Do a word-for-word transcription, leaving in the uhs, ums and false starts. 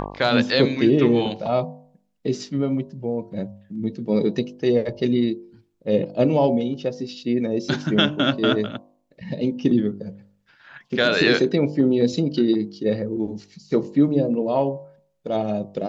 Cara, é muito bom. Tal. Esse filme é muito bom, cara. Muito bom. Eu tenho que ter aquele... É, anualmente assistir, né, esse filme, porque é incrível, cara. Cara, você, eu... você tem um filme assim, que, que é o seu filme anual pra... pra